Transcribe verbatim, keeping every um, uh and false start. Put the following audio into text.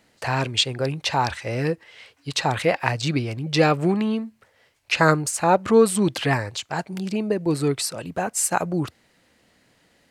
تر میشه. انگار این چرخه یه چرخه عجیبه، یعنی جوونیم کم صبر و زود رنج، بعد میریم به بزرگسالی، بعد صبور.